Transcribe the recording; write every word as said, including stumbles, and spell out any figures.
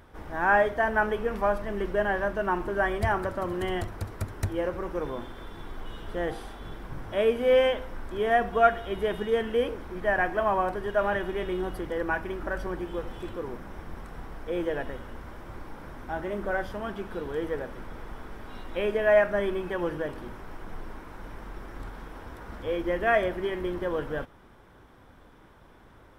হ্যাঁ এটার নাম লিখবেন, ফার্স্ট নেম লিখবেন, আর এটা তো নাম তো জানি না, আমরা তো আপনি ইয়ের উপর করবো শেষ। এই যে ইউ হ্যাভ গট এই যে অ্যাফিলিয়েট লিঙ্ক এটা রাখলাম, আপাতত যেটা আমার অ্যাফিলিয়েট লিঙ্ক হচ্ছে এটা মার্কেটিং করার সময় ঠিক ঠিক করবো, এই জায়গাটায় মার্কেটিং করার সময় ঠিক করবো, এই জায়গাতে এই জায়গায় আপনার এই লিঙ্কটা বসবে আর কি, এই জায়গায় অ্যাফিলিয়েট লিঙ্কটা বসবে।